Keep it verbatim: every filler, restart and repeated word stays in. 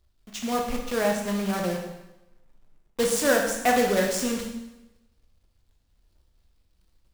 much more picturesque than the other. The serfs everywhere seemed